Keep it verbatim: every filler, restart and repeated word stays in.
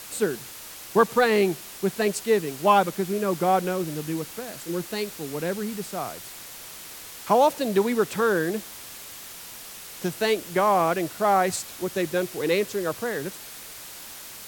answered. We're praying with thanksgiving. Why? Because we know God knows and He'll do what's best. And we're thankful whatever He decides. How often do we return to thank God and Christ what they've done for in answering our prayers? It's